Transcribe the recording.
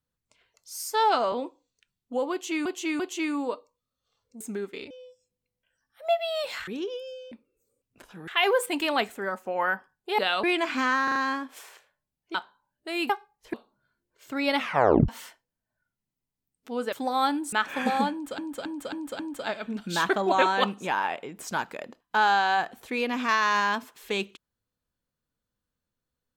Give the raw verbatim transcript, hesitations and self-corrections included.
So, what would you, would you, would you, this movie? Maybe three? three? I was thinking like three or four. Yeah. Go. Three and a half. Yeah. There you go. Three, three and a half. What was it? Flans? Mathalons? I'm not Mathalon. Sure what it was. Yeah, it's not good. Uh, three and a half fake